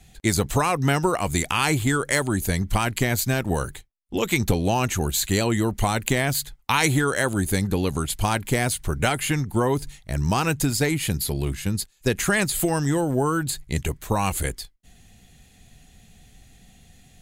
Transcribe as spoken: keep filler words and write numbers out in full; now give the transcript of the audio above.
is a proud member of the I Hear Everything Podcast Network. Looking to launch or scale your podcast? I Hear Everything delivers podcast production, growth, and monetization solutions that transform your words into profit.